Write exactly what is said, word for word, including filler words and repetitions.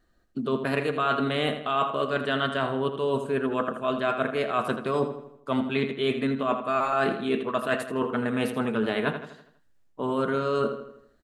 दोपहर के बाद में आप अगर जाना चाहो तो फिर वाटरफॉल जा करके आ सकते हो। कंप्लीट एक दिन तो आपका ये थोड़ा सा एक्सप्लोर करने में इसको निकल जाएगा। और